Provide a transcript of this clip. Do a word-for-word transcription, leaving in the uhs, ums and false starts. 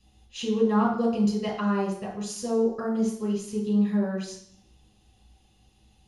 She would not look into the eyes that were so earnestly seeking hers.